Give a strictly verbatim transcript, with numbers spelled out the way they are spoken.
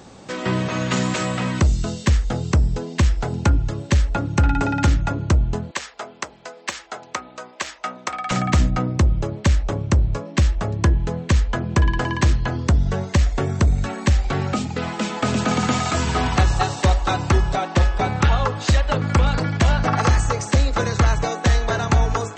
I got sixteen for this Roscoe thing, but I'm almost